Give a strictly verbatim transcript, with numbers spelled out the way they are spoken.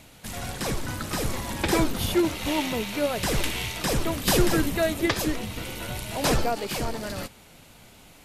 Don't shoot! Oh my god! Don't shoot or the guy gets it! Oh my god, they shot him anyway.